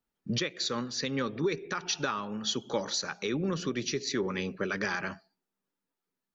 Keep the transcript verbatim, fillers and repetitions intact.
Jackson segnò due touchdown su corsa e uno su ricezione in quella gara.